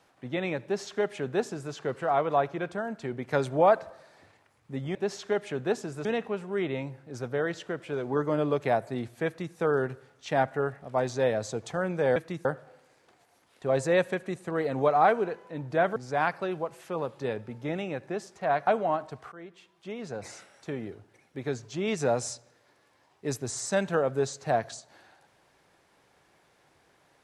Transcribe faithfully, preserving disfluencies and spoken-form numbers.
Beginning at this scripture, this is the scripture I would like you to turn to, because what the this scripture, this is the eunuch was reading, is the very scripture that we're going to look at, the fifty-third chapter of Isaiah. So turn there to Isaiah fifty-three, and what I would endeavor, exactly what Philip did. Beginning at this text, I want to preach Jesus to you, because Jesus is the center of this text.